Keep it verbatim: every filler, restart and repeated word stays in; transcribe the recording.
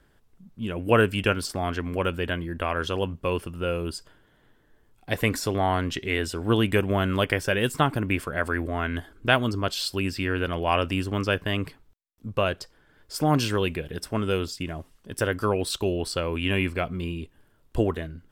you know, What Have You Done to Solange and What Have They Done to Your Daughters? I love both of those. I think Solange is a really good one. Like I said, it's not going to be for everyone. That one's much sleazier than a lot of these ones, I think. But Solange is really good. It's one of those, you know, it's at a girls' school, so you know you've got me pulled in.